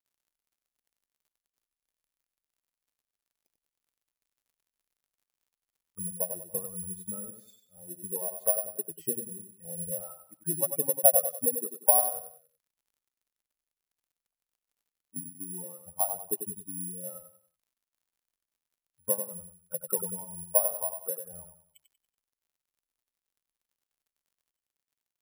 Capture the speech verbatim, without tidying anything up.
And the fire burns is nice. Uh, we can go outside into the chimney, and uh, you pretty much almost have a smokeless fire due to uh, the high efficiency uh, burn that's going on in the firebox right now.